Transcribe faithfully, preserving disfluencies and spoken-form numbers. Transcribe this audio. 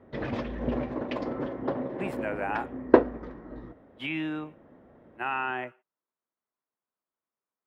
Please know that. You and I